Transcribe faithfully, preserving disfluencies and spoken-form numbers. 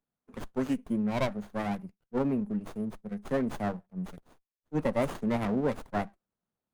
positiivne ärevus vajalik loomingulise inspiratsiooni saavutamiseks, suudad asju näha uuest vaatest.